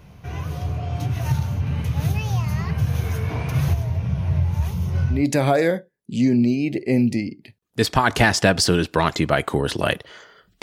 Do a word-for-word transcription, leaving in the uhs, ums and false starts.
Need to hire? You need Indeed. This podcast episode is brought to you by Coors Light.